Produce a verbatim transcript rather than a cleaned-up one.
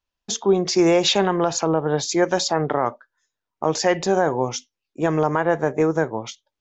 coincideixen amb la celebració de Sant Roc, el setze d'agost, i amb la Mare de Déu d'Agost.